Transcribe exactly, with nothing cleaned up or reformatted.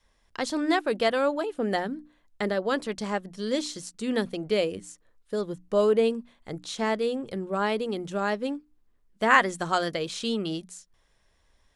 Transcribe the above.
I shall never get her away from them, and I want her to have delicious do-nothing days, filled with boating and chatting and riding and driving. That is the holiday she needs."